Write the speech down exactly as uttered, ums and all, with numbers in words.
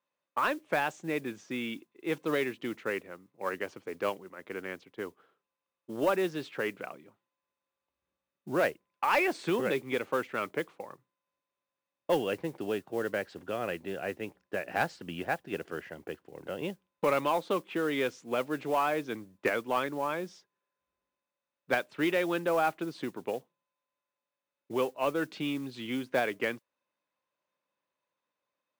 I'm fascinated to see if the Raiders do trade him, or I guess if they don't, we might get an answer too. What is his trade value? Right. I assume right. they can get a first-round pick for him. Oh, I think the way quarterbacks have gone, I do. I think that has to be. You have to get a first-round pick for him, don't you? But I'm also curious, leverage-wise and deadline-wise, that three-day window after the Super Bowl, will other teams use that against